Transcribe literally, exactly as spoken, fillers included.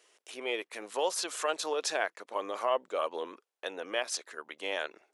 He made a convulsive frontal attack upon the hobgoblin, and the massacre began.